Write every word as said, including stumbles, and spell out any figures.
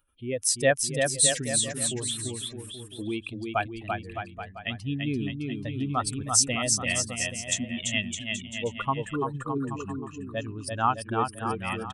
He had stepped into the stream of force, awakened by tender, and he knew that he must withstand this to the end, or come to a conclusion that it was not good for man